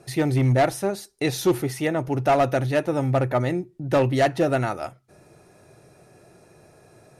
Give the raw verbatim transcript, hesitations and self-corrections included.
En situacions inverses, és suficient aportar la targeta d'embarcament del viatge d'anada.